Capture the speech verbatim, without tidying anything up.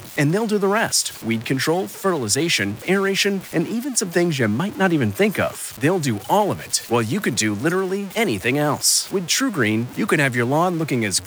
and they'll do the rest. Weed control, fertilization, aeration, and even some things you might not even think of. They'll do all of it, while you can do literally anything else. With TruGreen, you can have your lawn looking as